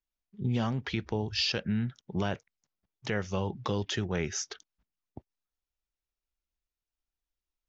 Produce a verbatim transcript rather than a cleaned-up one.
Young people shouldn't let their vote go to waste.